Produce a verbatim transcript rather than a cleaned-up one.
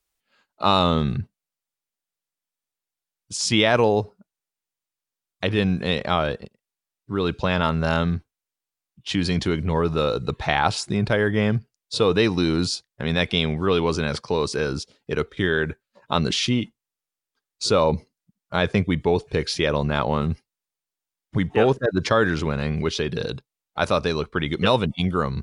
Um, Seattle, I didn't uh, really plan on them choosing to ignore the the pass the entire game. So they lose. I mean, that game really wasn't as close as it appeared on the sheet. So I think we both picked Seattle in that one. We both yep. had the Chargers winning, which they did. I thought they looked pretty good. Yep. Melvin Ingram